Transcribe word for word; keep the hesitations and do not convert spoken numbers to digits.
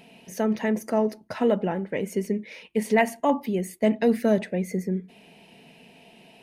sometimes called colorblind racism, is less obvious than overt racism.